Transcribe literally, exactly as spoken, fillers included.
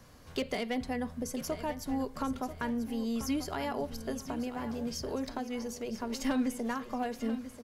Gebt da eventuell noch ein bisschen Zucker zu, kommt drauf an, wie süß euer Obst ist. Bei mir waren die nicht so ultra süß, deswegen habe ich da ein bisschen nachgeholfen.